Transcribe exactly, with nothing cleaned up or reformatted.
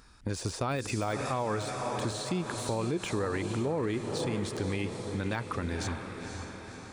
In a society like ours, to seek for literary glory seems to me an anachronism.